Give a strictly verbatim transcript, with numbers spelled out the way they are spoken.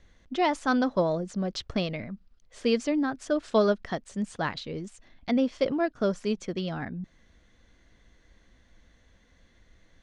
Dress, on the whole, is much plainer. Sleeves are not so full of cuts and slashes, and they fit more closely to the arm.